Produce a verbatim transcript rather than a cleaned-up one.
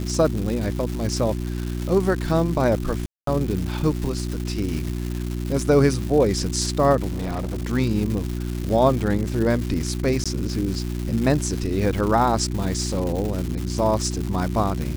Suddenly, I felt myself overcome by a profound and hopeless fatigue, as though his voice had startled me out of a dream of wandering through empty spaces whose immensity had harassed my soul and exhausted my body.